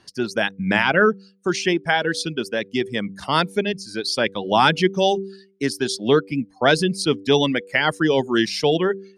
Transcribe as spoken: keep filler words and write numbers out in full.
Does that matter for Shea Patterson? Does that give him confidence? Is it psychological? Is this lurking presence of Dylan McCaffrey over his shoulder